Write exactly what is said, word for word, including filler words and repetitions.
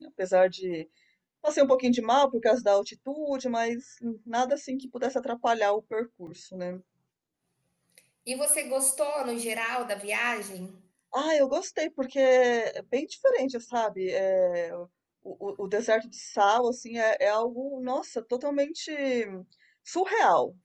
apesar de passei um pouquinho de mal por causa da altitude, mas nada assim que pudesse atrapalhar o percurso, né? E você gostou, no geral, da viagem? Ah, eu gostei, porque é bem diferente, sabe? É, o, o- o deserto de sal, assim, é, é algo, nossa, totalmente surreal.